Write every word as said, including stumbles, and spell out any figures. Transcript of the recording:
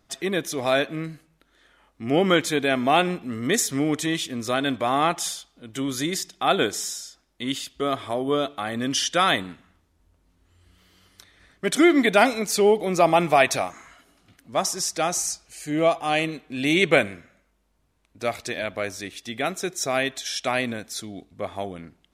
innezuhalten, murmelte der Mann missmutig in seinen Bart: »Du siehst alles, ich behaue einen Stein.« Mit trüben Gedanken zog unser Mann weiter. Was ist das für ein Leben, dachte er bei sich, die ganze Zeit Steine zu behauen.